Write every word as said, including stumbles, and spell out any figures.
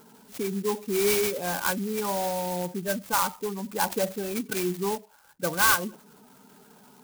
dicendo che eh, al mio fidanzato non piace essere ripreso da un altro.